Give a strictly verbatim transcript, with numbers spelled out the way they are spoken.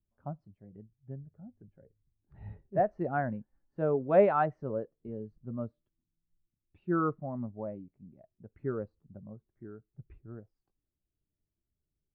concentrated than the concentrate. That's the irony. So whey isolate is the most pure form of whey you can get. The purest, the most pure, the purest.